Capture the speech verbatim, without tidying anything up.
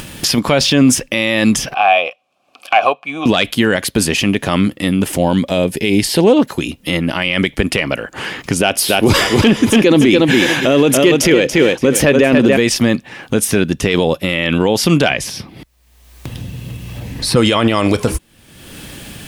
some questions, and I I hope you like your exposition to come in the form of a soliloquy in iambic pentameter, because that's that's what it's going to be. be. Uh, let's get uh, let's to get it. To it. Let's head let's down head to the down. basement. Let's sit at the table and roll some dice. So Yon Yon with the